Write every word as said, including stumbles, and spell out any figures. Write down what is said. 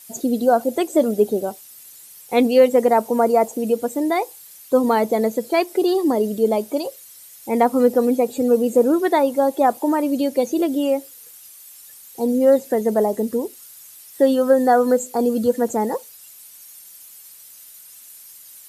आज की वीडियो आखिर तक ज़रूर देखिएगा। एंड व्यूअर्स, अगर आपको हमारी आज की वीडियो पसंद आए तो हमारा चैनल सब्सक्राइब करिए, हमारी वीडियो लाइक करें एंड आप हमें कमेंट सेक्शन में भी ज़रूर बताइएगा कि आपको हमारी वीडियो कैसी लगी है। And viewers, press the bell icon to so you will never miss any video of my channel.